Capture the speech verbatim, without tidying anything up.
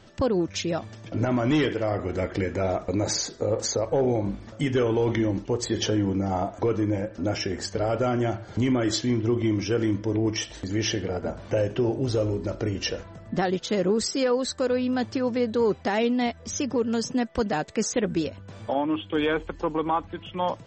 poručio: nama nije drago, dakle, da nas uh, sa ovom ideologijom podsjećaju na godine našeg stradanja. Njima i svim drugim želim poručiti iz Višegrada da je to uzaludna priča. Da li će Rusija uskoro imati u vidu tajne sigurnosne podatke Srbije? Ono što jeste problematično